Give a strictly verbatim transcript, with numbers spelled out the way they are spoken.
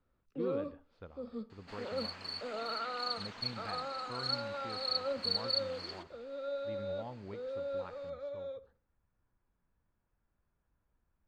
Good, said I, with a break in my voice, and they came back, hurrying and fearful, to the margin of the water, leaving long wakes of black and silver.